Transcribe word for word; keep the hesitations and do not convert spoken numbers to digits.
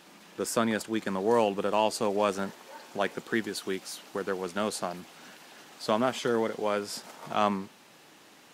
the sunniest week in the world, but it also wasn't like the previous weeks where there was no sun. So I'm not sure what it was. Um,